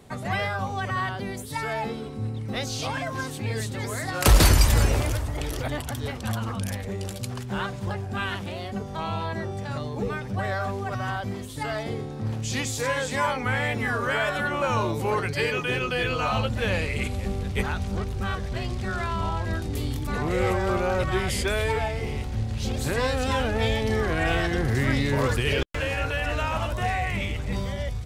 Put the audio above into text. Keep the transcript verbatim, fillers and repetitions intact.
Well, what I do say, and she was mistress of I put my hand upon her toe. Well, what I do say. She says, young man, you're rather low for the diddle diddle diddle all day. I put my finger on her knee. Well, what I do say. She says, young man, you're rather low for the diddle.